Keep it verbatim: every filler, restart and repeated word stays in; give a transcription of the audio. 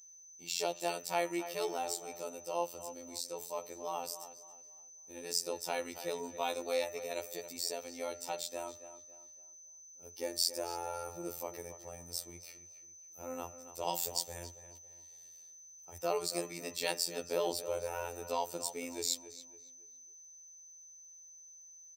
He shut down Tyreek Hill last week on the Dolphins. I mean, we still fucking lost. And it is still Tyreek Hill, who, by the way, I think had a fifty-seven yard touchdown against, uh, who the fuck are they playing this week? I don't know. Dolphins, man. I thought it was going to be the Jets and the Bills, but uh, the Dolphins being this